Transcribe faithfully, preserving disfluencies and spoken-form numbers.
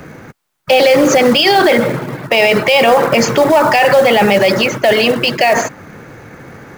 El encendido del pebetero estuvo a cargo de la medallista olímpica